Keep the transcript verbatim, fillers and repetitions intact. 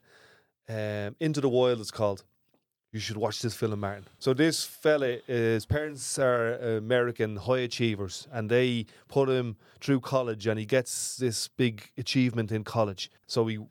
Um, Into the Wild it's called. You should watch this film, Martin. So this fella, his parents are American high achievers, and they put him through college, and he gets this big achievement in college. So he